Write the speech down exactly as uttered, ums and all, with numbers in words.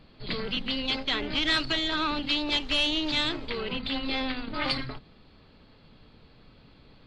गोरी दियां झांजरां बलाउंदियां गईयां गोरी दियां